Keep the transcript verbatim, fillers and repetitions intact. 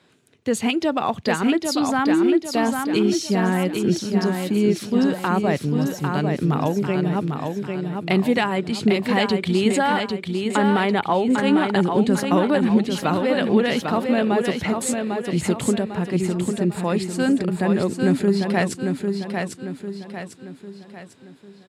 Das hängt aber auch damit zusammen, dass ich ja jetzt inzwischen so viel früh arbeiten muss und dann immer Augenringe habe. Entweder halte ich mir kalte Gläser an meine Augenringe, also unter das Auge, damit ich wach werde, oder ich kaufe mir mal so Pads, die ich so drunter packe, die so drunter feucht sind und dann irgendeine Flüssigkeit.